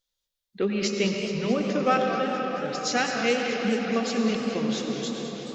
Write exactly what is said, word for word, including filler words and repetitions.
Do hiest tink ek noait ferwachte datst sa heech yn it klassement komme soest.